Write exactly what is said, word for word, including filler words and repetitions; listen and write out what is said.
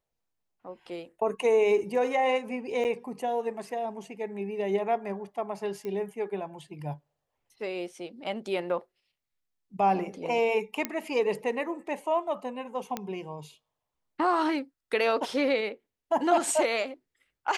Ok. Porque yo ya he, he escuchado demasiada música en mi vida y ahora me gusta más el silencio que la música. Sí, sí, entiendo, Vale, entiendo. eh, ¿qué prefieres, tener un pezón o tener dos ombligos? Ay, creo que, no sé.